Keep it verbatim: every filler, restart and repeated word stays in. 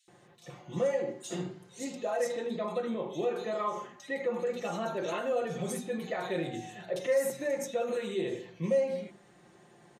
मैं इस direct selling company में वर्क कर रहा हूँ, ये कंपनी कहाँ तक आने वाले भविष्य में क्या करेगी, कैसे चल रही है, मैं